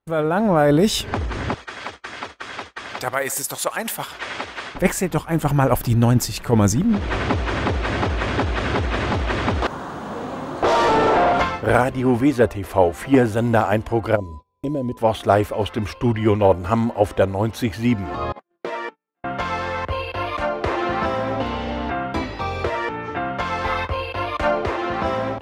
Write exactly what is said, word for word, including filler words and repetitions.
War langweilig. Dabei ist es doch so einfach. Wechselt doch einfach mal auf die neunzig Komma sieben. Radio Weser T V, vier Sender, ein Programm. Immer mittwochs live aus dem Studio Nordenham auf der neunzig Komma sieben.